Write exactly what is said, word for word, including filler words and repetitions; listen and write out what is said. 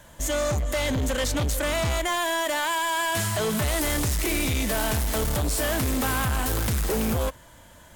El temps res no ens frenarà. El vent ens crida, el temps se'n va. Un